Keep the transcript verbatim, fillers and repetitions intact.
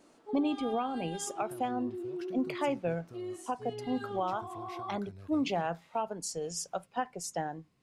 Many Duranis are found in Khyber Pakhtunkhwa and Punjab provinces of Pakistan.